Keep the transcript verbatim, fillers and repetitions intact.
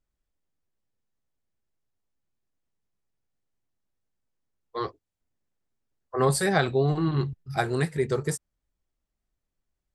¿Cono- ¿Conoces algún, algún escritor que